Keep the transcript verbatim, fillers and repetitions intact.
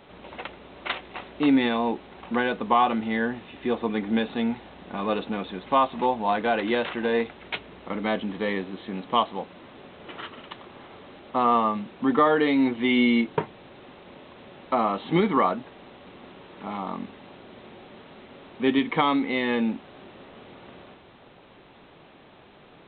email right at the bottom here. If you feel something's missing, uh, let us know as soon as possible. Well, I got it yesterday. I would imagine today is as soon as possible. Um, regarding the uh, smooth rod, um, they did come in